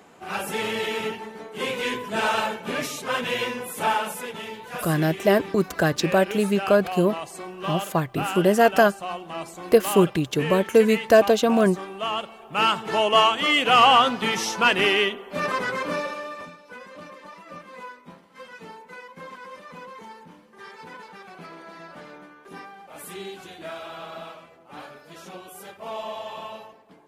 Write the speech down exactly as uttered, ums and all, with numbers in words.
दुकानांतल्यान उदकाची बाटली विकत घेवंक हांव फाटीं फुडें जातां. ते फटीच्यो बाटल्यो विकतात अशें म्हण.